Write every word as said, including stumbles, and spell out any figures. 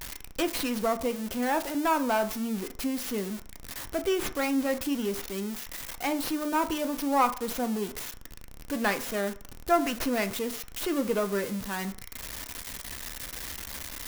if she is well taken care of and not allowed to use it too soon. But these sprains are tedious things, and she will not be able to walk for some weeks. Good night, sir. Don't be too anxious. She will get over it in time.